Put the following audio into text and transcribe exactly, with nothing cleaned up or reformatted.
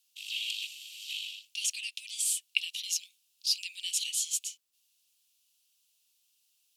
Parce que la police et la prison sont des menaces racistes.